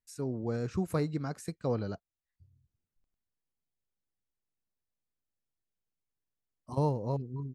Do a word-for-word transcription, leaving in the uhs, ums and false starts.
وشوف هيجي معاك سكة ولا لا. اه اه اه